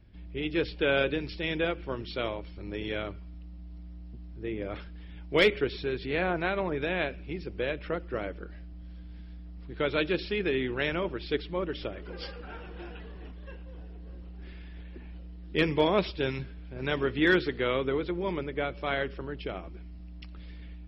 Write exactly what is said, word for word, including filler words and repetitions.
He just uh, didn't stand up for himself. And the uh, the uh, waitress says, yeah, not only that, he's a bad truck driver. Because I just see that he ran over six motorcycles. In Boston, a number of years ago, there was a woman that got fired from her job.